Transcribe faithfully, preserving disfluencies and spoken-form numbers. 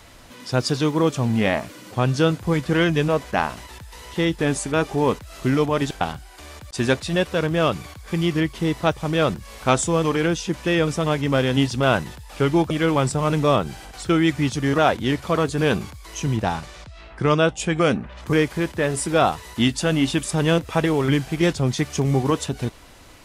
자체적으로 정리해 관전 포인트를 내놨다. K-댄스가 곧 글로벌이자 제작진에 따르면 흔히들 K-팝 하면 가수와 노래를 쉽게 영상하기 마련이지만 결국 이를 완성하는 건 소위 귀주류라 일컬어지는 춤이다. 그러나 최근 브레이크 댄스가 이천이십사 년 파리 올림픽의 정식 종목으로 채택.